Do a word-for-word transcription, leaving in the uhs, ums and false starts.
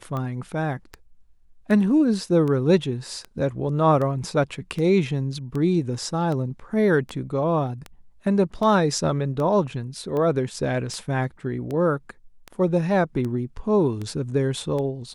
stupefying fact. And who is the religious that will not on such occasions breathe a silent prayer to God, and apply some indulgence or other satisfactory work for the happy repose of their souls?